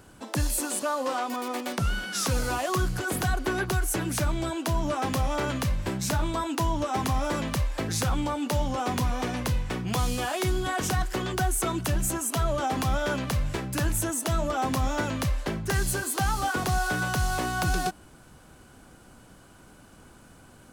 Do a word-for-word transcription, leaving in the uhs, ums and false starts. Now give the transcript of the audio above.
Тілсіз қаламын, шырайлы қыздарды көрсем жаман боламын, жаман боламын, жаман боламын. Маңайыңа жақындасам тілсіз қаламын, тілсіз қаламын, тілсіз қаламын.